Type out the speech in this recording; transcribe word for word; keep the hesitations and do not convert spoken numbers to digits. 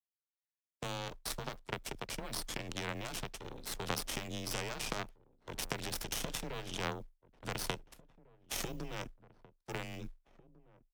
To słowa, które przytoczyłaś z księgi Jeremiasza, czy słowa z księgi Izajasza, czterdziesty trzeci rozdział, werset siódmy, w którym